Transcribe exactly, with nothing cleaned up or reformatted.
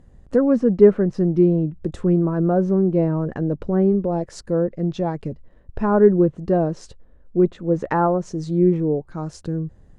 There was a difference indeed between my muslin gown and the plain black skirt and jacket, powdered with dust, which was Alice's usual costume.